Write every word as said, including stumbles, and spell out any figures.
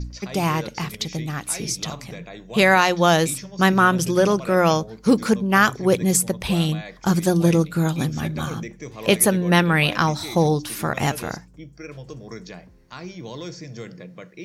Her dad after the Nazis took him. Here I was, my mom's little girl who could not witness the pain of the little girl in my mom. It's a memory I'll hold forever. I always enjoyed that, but